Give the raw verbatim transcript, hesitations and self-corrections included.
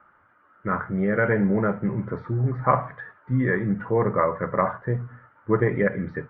Nach mehreren Monaten Untersuchungshaft, die er in Torgau verbrachte, wurde er im September